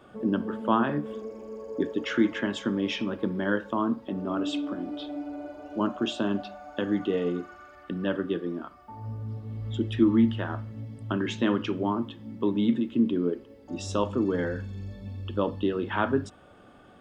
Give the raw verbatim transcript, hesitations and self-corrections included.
And number five, you have to treat transformation like a marathon and not a sprint. one percent every day and never giving up. So to recap, understand what you want, believe you can do it, be self-aware, develop daily habits,